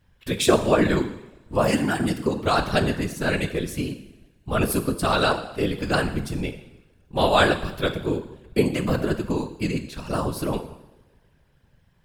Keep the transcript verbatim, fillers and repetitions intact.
Rickshaw వాళ్ళు wire నాణ్యతకు ప్రాధాన్యత ఇస్తారని తెలిసి మనసుకు చాలా తేలికగా అనిపించింది. మా వాళ్ళ భద్రతకు, ఇంటి భద్రతకు ఇది చాలా అవసరం.